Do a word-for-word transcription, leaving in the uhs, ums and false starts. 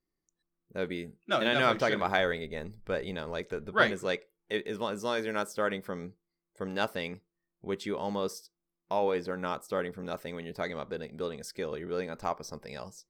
That would be no. And I know I'm talking shouldn't. about hiring again, but you know, like the, the point right. is like as long as long as you're not starting from from nothing, which you almost always are not starting from nothing when you're talking about building building a skill. You're building on top of something else.